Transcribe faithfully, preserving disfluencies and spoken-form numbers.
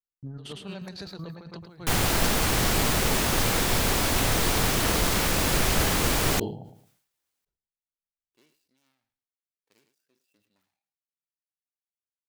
Yo solamente se lo cuento pues